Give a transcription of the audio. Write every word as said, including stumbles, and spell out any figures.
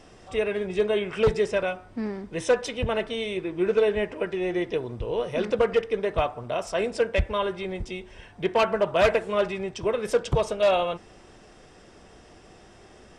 అనేది నిజంగా యూటిలైజ్ చేశారా? రీసెర్చ్ కి మనకి విడుదలైనటువంటిది ఏదైతే ఉందో హెల్త్ బడ్జెట్ కిందే కాకుండా సైన్స్ అండ్ టెక్నాలజీ నుంచి, డిపార్ట్మెంట్ ఆఫ్ బయోటెక్నాలజీ నుంచి కూడా రీసెర్చ్ కోసంగా